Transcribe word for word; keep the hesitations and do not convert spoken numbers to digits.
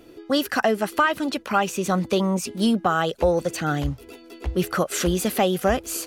We've cut over five hundred prices on things you buy all the time. We've cut freezer favourites,